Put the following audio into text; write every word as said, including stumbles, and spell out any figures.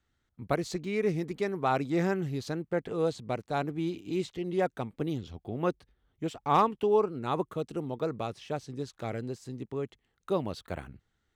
برصغیر ہند کٮ۪ن واریٛاہَن حصن پٮ۪ٹھ ٲس برطانوی ایسٹ انڈیا کمپنی ہٕنٛز حکومت، یۄس عام طور ناوٕ خٲطرٕ مۄغل بادشاہ سٕنٛدِس کارندٕ سٕنٛدِ پٲٹھۍ کٲم ٲس کران۔